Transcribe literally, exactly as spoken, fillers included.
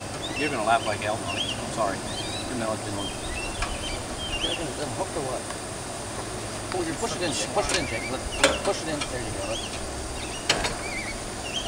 You're going to laugh like hell, Molly. I'm sorry. Your melon's been on. Is it hooked or what? Push it in, push it in, Jake. Push it in. There you go.